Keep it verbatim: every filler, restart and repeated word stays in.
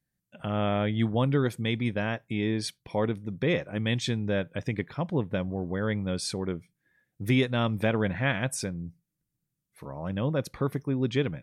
uh, you wonder if maybe that is part of the bit. I mentioned that I think a couple of them were wearing those sort of Vietnam veteran hats, and for all I know, that's perfectly legitimate.